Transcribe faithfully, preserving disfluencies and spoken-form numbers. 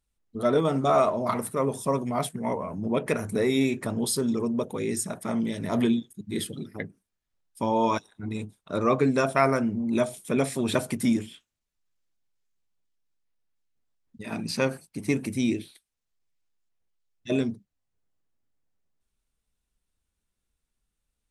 غالبا بقى هو على فكره لو خرج معاش م- مبكر هتلاقيه كان وصل لرتبه كويسه، فاهم يعني، قبل اللي في الجيش ولا حاجه. فهو يعني الراجل ده فعلا لف لف وشاف كتير. يعني شاف كتير كتير. اتكلم.